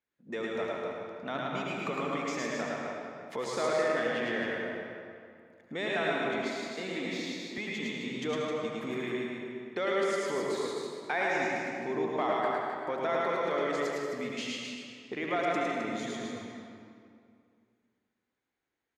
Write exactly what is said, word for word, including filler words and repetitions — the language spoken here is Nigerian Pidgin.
Delta, na big economic center for southern Nigeria. Main languages: English, Pidgin, Ijaw, Ikwere. Tourist spots: Isaac Boro Park, Port Harcourt Tourist Beach, River State Museum.